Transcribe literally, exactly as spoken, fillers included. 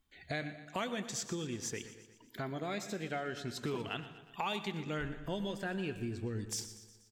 Um, I went to school, you see, and when I studied Irish in school, oh, man. I didn't learn almost any of these words.